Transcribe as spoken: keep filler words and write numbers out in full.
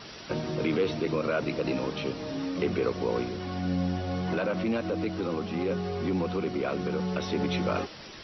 Riveste con radica di noce e vero cuoio la raffinata tecnologia di un motore bialbero a sedici valvole.